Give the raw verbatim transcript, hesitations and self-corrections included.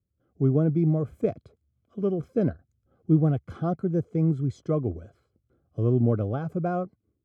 We want to be more fit, a little thinner. We want to conquer the things we struggle with, a little more to laugh about,